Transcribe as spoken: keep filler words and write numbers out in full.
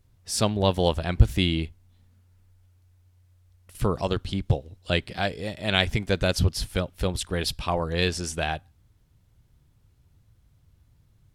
some level of empathy for other people. Like, I, and I think that that's what's fil- film's greatest power is, is that